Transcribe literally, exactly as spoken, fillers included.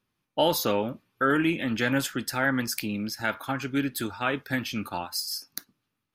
Also, early and generous retirement schemes have contributed to high pension costs.